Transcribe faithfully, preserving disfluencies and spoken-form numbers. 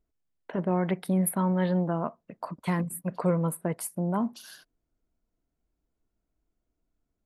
Tabii oradaki insanların da ko- kendisini koruması açısından.